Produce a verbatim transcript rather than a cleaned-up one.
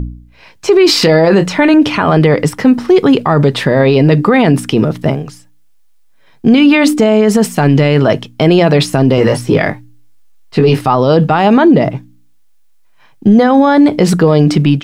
To be sure, the turning calendar is completely arbitrary in the grand scheme of things. New Year's Day is a Sunday like any other Sunday this year, to be followed by a Monday. No one is going to be